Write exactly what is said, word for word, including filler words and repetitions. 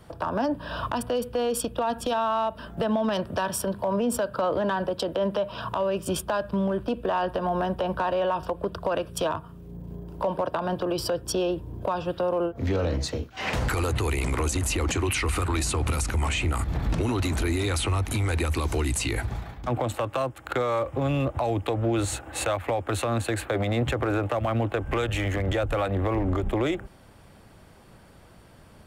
Asta este situația de moment, dar sunt convinsă că în antecedente au existat multiple alte momente în care el a făcut corecția comportamentului soției cu ajutorul violenței. Călătorii îngroziți i-au cerut șoferului să oprească mașina. Unul dintre ei a sunat imediat la poliție. Am constatat că în autobuz se afla o persoană în sex feminin ce prezenta mai multe plăgi înjunghiate la nivelul gâtului.